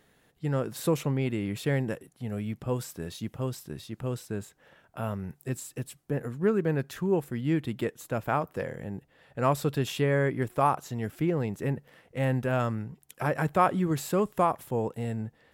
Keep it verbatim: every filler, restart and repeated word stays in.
you know, social media, you're sharing that, you know, you post this, you post this, you post this. Um, it's it's been really been a tool for you to get stuff out there, and and also to share your thoughts and your feelings. And and um, I, I thought you were so thoughtful in